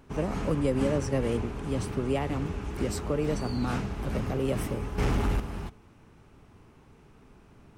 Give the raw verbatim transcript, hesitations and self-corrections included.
On hi havia desgavell, i estudiàrem, Dioscòrides en mà, el que calia fer.